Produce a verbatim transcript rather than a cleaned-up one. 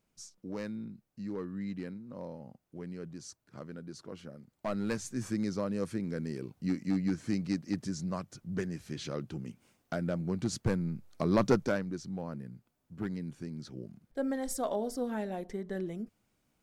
when you are reading or when you're dis- having a discussion, unless the thing is on your fingernail, you, you, you think it, it is not beneficial to me. And I'm going to spend a lot of time this morning bringing things home. The minister also highlighted the link